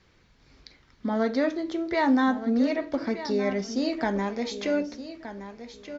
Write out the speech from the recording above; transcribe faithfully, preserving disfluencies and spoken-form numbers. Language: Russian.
молодежный чемпионат мира по хоккею россия канада счет